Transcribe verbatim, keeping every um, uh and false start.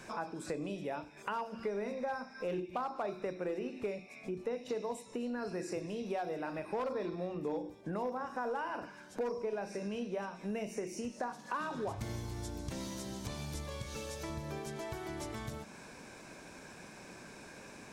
a tu semilla, aunque venga el Papa y te predique y te eche dos tinas de semilla de la mejor del mundo, no va a jalar, porque la semilla necesita agua.